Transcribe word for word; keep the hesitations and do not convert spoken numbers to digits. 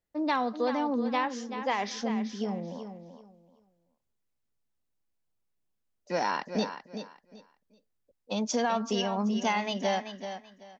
跟你讲，我昨天我们家鼠仔生病了。对啊，你你你你知道比我们家那个那个那个